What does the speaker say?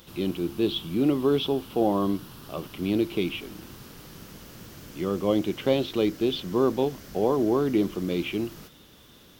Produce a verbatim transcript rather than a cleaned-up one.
into this universal form of communication. You're going to translate this verbal or word information